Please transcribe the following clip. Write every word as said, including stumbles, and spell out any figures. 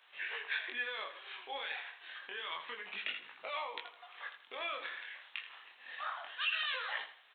Yeah, what? Yeah, I'm finna get. Oh! Uh.